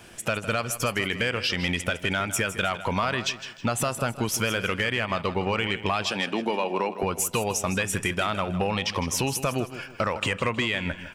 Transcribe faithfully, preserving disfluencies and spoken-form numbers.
Ministar zdravstva Vili Beroš i ministar financija Zdravko Marić na sastanku s veledrogerijama dogovorili plaćanje dugova u roku od sto osamdeset dana u bolničkom sustavu, rok je probijen.